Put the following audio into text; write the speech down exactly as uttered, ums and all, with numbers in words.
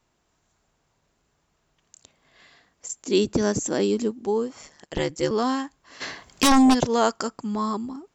Встретила свою любовь, родила и умерла как мама.